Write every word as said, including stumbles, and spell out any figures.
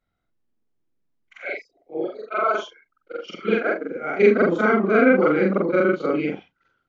هو أنت بقى ش شغلتك أنت مساعد مدرب والّا أنت مدرب صريح؟